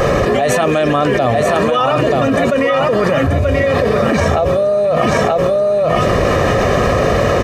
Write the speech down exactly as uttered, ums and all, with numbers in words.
ऐसा मैं मानता हूँ ऐसा मैं मानता हूँ अब अब